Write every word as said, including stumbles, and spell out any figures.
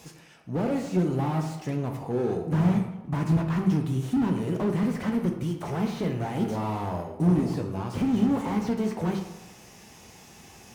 What is your last string of hope? 나의 마지막 한 줄기 희망은? Oh, that is kind of a deep question, right? Wow. What is your last? Can you answer this question?